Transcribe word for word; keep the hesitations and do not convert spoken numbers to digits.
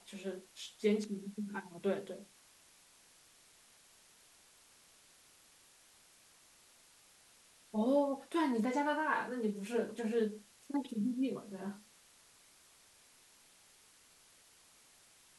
就是捡起一个爱好。对对。哦，对啊，你在加拿大，那你不是就是在 P P T 嘛？对啊。